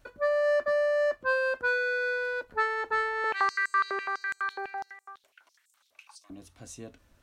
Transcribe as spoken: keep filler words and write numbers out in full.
Und jetzt passiert